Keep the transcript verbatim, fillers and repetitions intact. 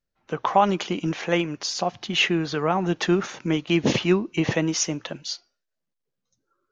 The chronically inflamed soft tissues around the tooth may give few, if any, symptoms.